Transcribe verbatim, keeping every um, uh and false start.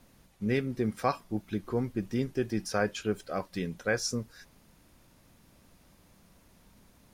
Neben dem Fachpublikum bediente die Zeitschrift auch die Interessen